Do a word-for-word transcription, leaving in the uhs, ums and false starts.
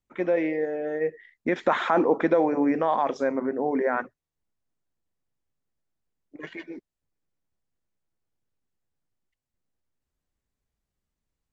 كده ي- يفتح حلقه كده وي- وينقر زي ما بنقول يعني. لكن